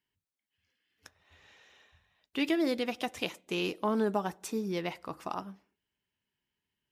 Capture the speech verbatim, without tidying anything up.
Du är gravid i vecka trettio och har nu bara tio veckor kvar.